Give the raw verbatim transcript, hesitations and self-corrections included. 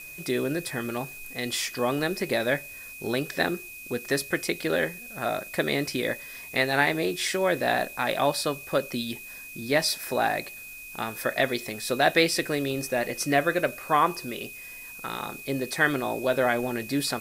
do in the terminal and strung them together, linked them with this particular uh, command here, and then I made sure that I also put the yes flag um, for everything. So that basically means that it's never going to prompt me um, in the terminal whether I want to do something